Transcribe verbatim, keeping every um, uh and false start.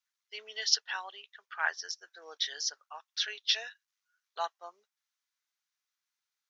The municipality comprises the villages of Ochtrice, Loppum,